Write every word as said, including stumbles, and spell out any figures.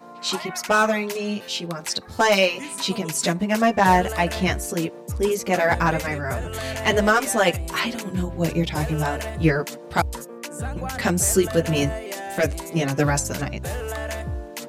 She keeps bothering me. She wants to play. She keeps jumping on my bed. I can't sleep. Please get her out of my room. And the mom's like, I don't know what you're talking about. You're probably come sleep with me for, you know, the rest of the night.